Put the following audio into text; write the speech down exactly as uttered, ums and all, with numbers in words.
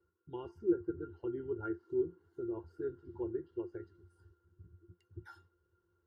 Marcel attended Hollywood High School, then Occidental College, Los Angeles.